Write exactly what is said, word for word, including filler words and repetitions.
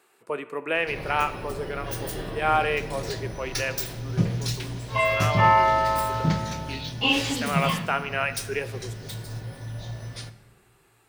un po' di problemi tra cose che erano un po' più chiare, cose che poi i dev non resi conto che funzionavano, il sistema della stamina in teoria è stato